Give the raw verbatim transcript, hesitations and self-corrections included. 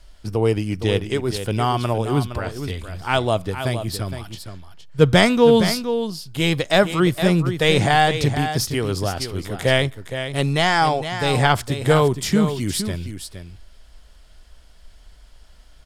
the way that you did. It was phenomenal. It was breathtaking. I loved it. Thank you so much. The Bengals, the Bengals gave everything, gave everything that they had they to beat the Steelers, the Steelers last week, okay? Week, okay? And, now and now they have to, they go, have to to go to Houston. Houston.